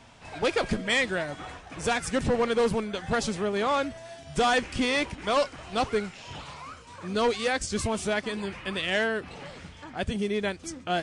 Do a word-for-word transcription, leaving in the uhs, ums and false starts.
Wake up command grab. Zach's good for one of those when the pressure's really on. Dive kick. No, nothing. No E X. Just wants Zach in the, in the air. I think he needed an uh,